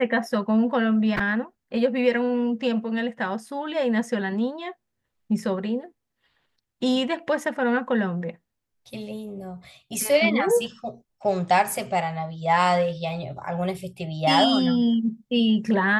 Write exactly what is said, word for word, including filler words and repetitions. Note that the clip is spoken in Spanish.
se casó con un colombiano. Ellos vivieron un tiempo en el estado Zulia y nació la niña, mi sobrina. Y después se fueron a Colombia. Qué lindo. ¿Y suelen así Ujú. ju- juntarse para Navidades y año, alguna festividad o no? Sí, sí,